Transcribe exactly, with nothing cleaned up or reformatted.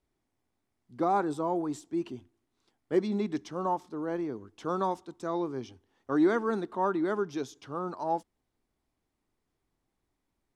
God is always speaking. Maybe you need to turn off the radio or turn off the television. Are you ever in the car? Do you ever just turn off